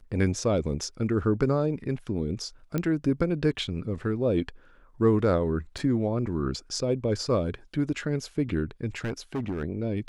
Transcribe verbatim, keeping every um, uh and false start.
and in silence, under her benign influence, under the benediction of her light, rode our two wanderers side by side through the transfigured and transfiguring night.